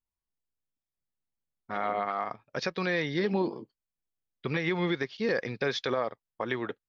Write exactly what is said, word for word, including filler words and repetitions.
हाँ, अच्छा तूने ये मू तुमने ये मूवी देखी है इंटरस्टेलर, हॉलीवुड?